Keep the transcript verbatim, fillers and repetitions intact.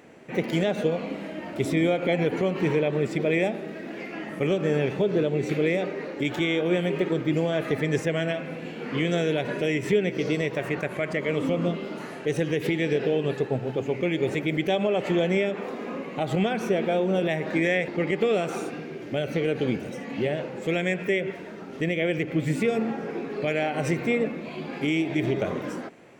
Este esquinazo que se dio acá en el frontis de la municipalidad, perdón, en el hall de la municipalidad, y que obviamente continúa este fin de semana, y una de las tradiciones que tiene esta fiesta patrias acá en Osorno es el desfile de todos nuestros conjuntos folclóricos. Así que invitamos a la ciudadanía a sumarse a cada una de las actividades, porque todas van a ser gratuitas, ¿ya? Solamente tiene que haber disposición para asistir y disfrutarlas.